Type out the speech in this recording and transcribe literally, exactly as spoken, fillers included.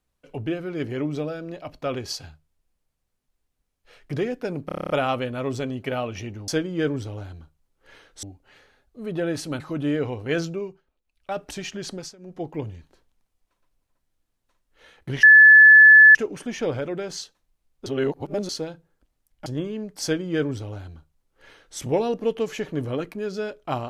objevili v Jeruzalémě a ptali se: kde je ten právě narozený král Židů? Celý Jeruzalém. Viděli jsme v chodě jeho hvězdu a přišli jsme se mu poklonit. Když to uslyšel Herodes, zlil se a s ním celý Jeruzalém. Svolal proto všechny velekněze a